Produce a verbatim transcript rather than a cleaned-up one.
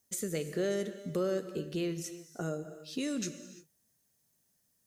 This is a good book. It gives a huge